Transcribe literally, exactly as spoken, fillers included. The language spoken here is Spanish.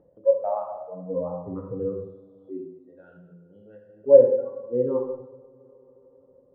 encontraba cuando hace más o menos, sí, serán mil novecientos cincuenta más o menos,